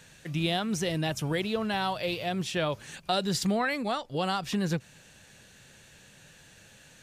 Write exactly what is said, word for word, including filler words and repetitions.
D Ms, and that's Radio Now A M show. Uh, this morning, well, one option is a